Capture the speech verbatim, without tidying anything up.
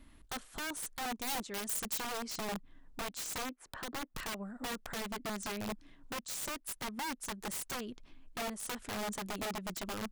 A false and dangerous situation which cites public power or private misery, which sets the roots of the state in the sufferings of the individual.